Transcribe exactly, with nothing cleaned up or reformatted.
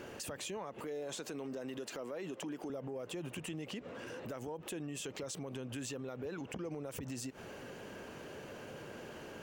Satisfaction après un certain nombre d'années de travail de tous les collaborateurs, de toute une équipe, d'avoir obtenu ce classement d'un deuxième label où tout le monde a fait des